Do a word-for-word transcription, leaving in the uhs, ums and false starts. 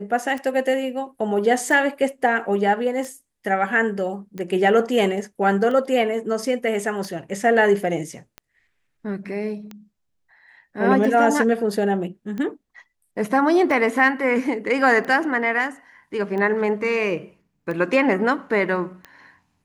pasa esto que te digo, como ya sabes que está o ya vienes trabajando de que ya lo tienes, cuando lo tienes no sientes esa emoción. Esa es la diferencia. Ok. Por lo Oh, ya menos está, así me funciona a mí. Ujú. está muy interesante. Te digo, de todas maneras, digo, finalmente, pues lo tienes, ¿no? Pero